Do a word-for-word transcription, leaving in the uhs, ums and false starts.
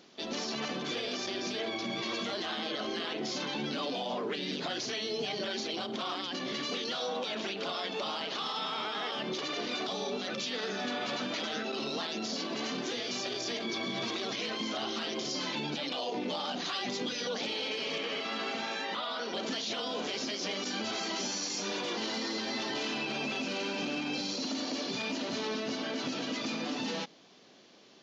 This is it, the night of nights. No more rehearsing and nursing apart. We know every card by heart. Overture, curtain lights. This is it, we'll hit the heights. And oh, what heights we'll hit. On with the show, this is it.